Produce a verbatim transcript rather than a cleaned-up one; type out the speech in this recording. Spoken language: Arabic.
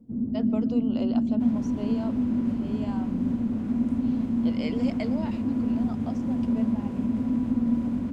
بالذات برضه ال الأفلام المصرية اللي هي ال اللي هي اللي هو إحنا كلنا أصلًا كبرنا عليها.